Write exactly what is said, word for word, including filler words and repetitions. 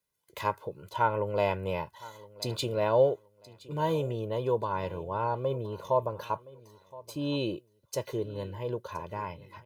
ครับผมทางโรงแรมเนี่ยจริงๆแล้วไม่มีนโยบายหรือว่าไม่มีข้อบังคับที่จะคืนเงินให้ลูกค้าได้นะครับ